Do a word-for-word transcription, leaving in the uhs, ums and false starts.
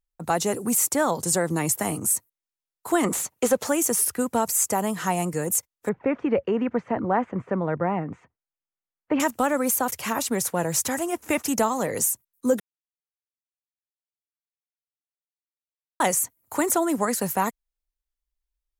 a budget, we still deserve nice things. Quince is a place to scoop up stunning high-end goods for fifty to eighty percent less than similar brands. They have buttery soft cashmere sweaters starting at fifty dollars. Look. Plus, Quince only works with factories.